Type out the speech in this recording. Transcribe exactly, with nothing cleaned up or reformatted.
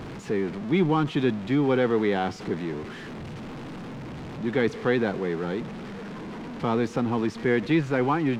say, we want you to do whatever we ask of you. You guys pray that way, right? Father, Son, Holy Spirit. Jesus, I want you